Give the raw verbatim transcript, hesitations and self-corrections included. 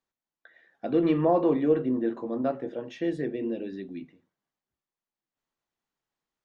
Ad ogni modo gli ordini del comandante francese vennero eseguiti.